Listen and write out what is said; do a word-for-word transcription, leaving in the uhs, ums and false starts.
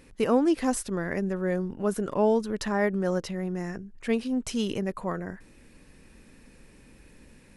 The only customer in the room was an old, retired military man, drinking tea in a corner.